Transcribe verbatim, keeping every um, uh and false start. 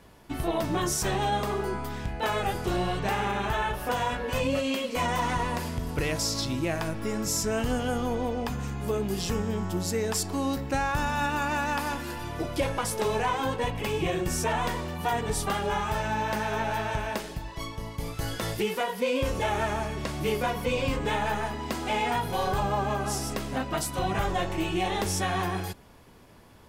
Informação para toda a família. Preste atenção, vamos juntos escutar o que a Pastoral da Criança vai nos falar. Viva a vida, viva a vida, é a voz da Pastoral da Criança.